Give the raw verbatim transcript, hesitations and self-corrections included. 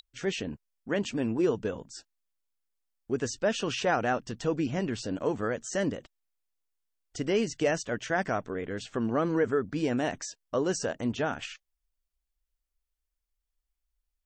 Nutrition, Wrenchman Wheel Builds. With a special shout out to Toby Henderson over at Send It. Today's guests are track operators from Rum River B M X, Alyssa and Josh.